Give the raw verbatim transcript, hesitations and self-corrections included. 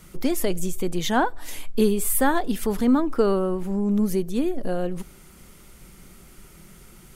Ça existait déjà. Et ça, il faut vraiment que vous nous aidiez. Euh,